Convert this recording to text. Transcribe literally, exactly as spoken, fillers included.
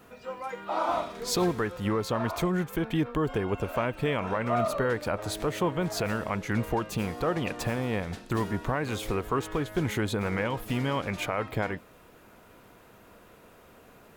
Celebrate the U S Army's two hundred fiftieth birthday with a five K on Rhino Island Barracks at the Special Events Center on June fourteenth, starting at ten A M There will be prizes for the first place finishers in the male, female, and child category.